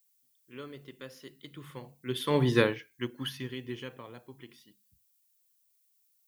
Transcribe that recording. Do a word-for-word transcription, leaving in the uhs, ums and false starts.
L'homme était passé étouffant, le sang au visage, le cou serré déjà par l'apoplexie.